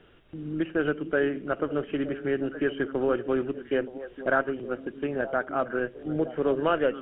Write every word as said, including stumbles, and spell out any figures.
Myślę, że tutaj na pewno chcielibyśmy jednym z pierwszych powołać wojewódzkie rady inwestycyjne, tak aby móc rozmawiać